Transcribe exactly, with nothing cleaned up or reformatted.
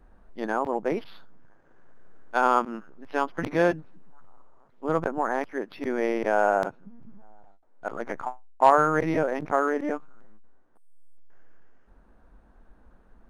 you know, a little bass. Um, it sounds pretty good. A little bit more accurate to a uh, like a car radio, in-car radio.